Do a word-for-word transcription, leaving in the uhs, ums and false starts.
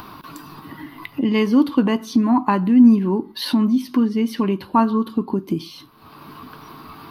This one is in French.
Les autres bâtiments à deux niveaux sont disposés sur les trois autres côtés.